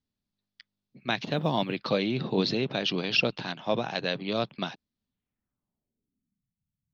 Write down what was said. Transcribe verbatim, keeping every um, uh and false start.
مکتب آمریکایی حوزه پژوهش را تنها به ادبیات محدود